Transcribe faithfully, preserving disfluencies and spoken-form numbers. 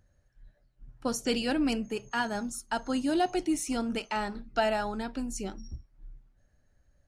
Posteriormente Adams apoyó la petición de Anne para una pensión.